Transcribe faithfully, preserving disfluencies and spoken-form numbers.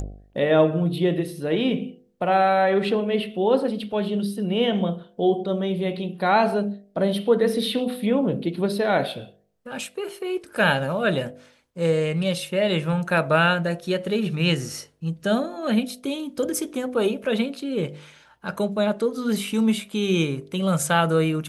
é, algum dia desses aí, para eu chamo minha esposa, a gente pode ir no cinema ou também vir aqui em casa para a gente poder assistir um filme. O que que você acha? Eu acho perfeito, cara. Olha, é, minhas férias vão acabar daqui a três meses. Então a gente tem todo esse tempo aí pra gente acompanhar todos os filmes que tem lançado aí